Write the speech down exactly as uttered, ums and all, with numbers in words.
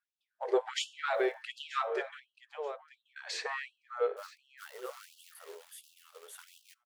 Orada boş yani gidiyor haddini gidiyor haddini şey